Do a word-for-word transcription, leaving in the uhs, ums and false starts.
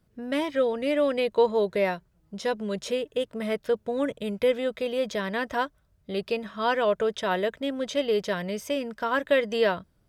मैं रोने रोने को हो गया जब मुझे एक महत्वपूर्ण इंटरव्यू के लिए जाना था लेकिन हर ऑटो चालक ने मुझे ले जाने से इनकार कर दिया।